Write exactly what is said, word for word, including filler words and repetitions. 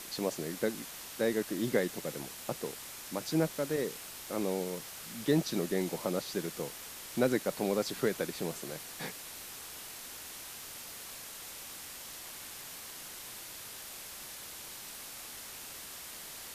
しますね。大学以外とかでも。あと街中であの現地の言語を話してるとなぜか友達増えたりしますね。